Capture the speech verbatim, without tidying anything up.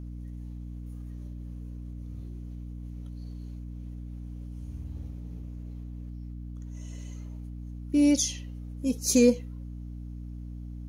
bir, iki,